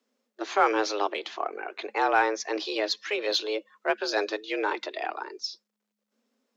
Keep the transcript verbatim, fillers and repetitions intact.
The firm has lobbied for American Airlines, and he has previously represented United Airlines.